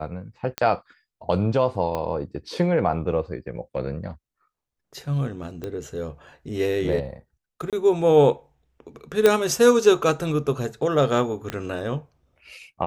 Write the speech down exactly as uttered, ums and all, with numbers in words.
약간은 살짝 얹어서 이제 층을 만들어서 이제 먹거든요. 청을 만들어서요. 예, 예. 네. 그리고 뭐 필요하면 새우젓 같은 것도 같이 올라가고 그러나요?